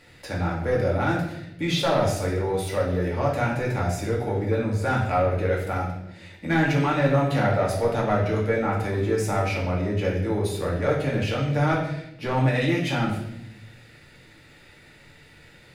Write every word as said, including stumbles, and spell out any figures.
تنبه دارند بیشتر از سایر استرالیایی ها تحت تاثیر کووید نوزده قرار گرفتند. این انجمن اعلام کرده است با توجه به نتایج سرشماری جدید استرالیا که نشان می‌دهد جامعه چند